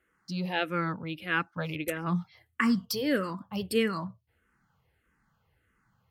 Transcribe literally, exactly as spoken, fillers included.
Do you have a recap ready to go? I do. I do.